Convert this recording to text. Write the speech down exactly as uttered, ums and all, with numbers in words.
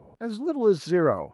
as little as zero.